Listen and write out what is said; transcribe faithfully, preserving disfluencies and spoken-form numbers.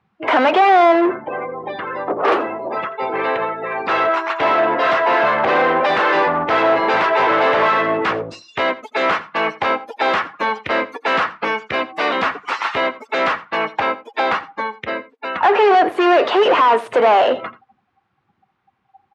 Come again. Okay, let's see what Kate has today.